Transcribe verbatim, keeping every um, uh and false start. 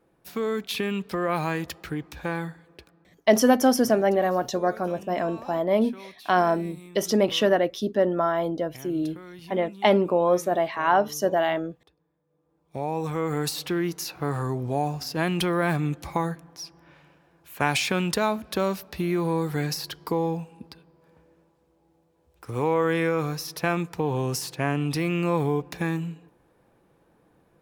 Virgin bride prepared. And so that's also something that I want to work on with my own planning, um, is to make sure that I keep in mind of the kind of end goals that I have so that I'm... All her streets, her walls, and ramparts, fashioned out of purest gold. Glorious temple standing open.